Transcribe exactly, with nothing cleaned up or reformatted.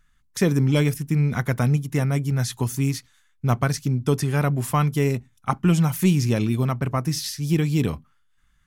Ξέρετε, μιλάω για αυτή την ακατανίκητη ανάγκη να σηκωθείς, να πάρεις κινητό, τσιγάρα, μπουφάν και απλώς να φύγεις για λίγο, να περπατήσεις γύρω-γύρω.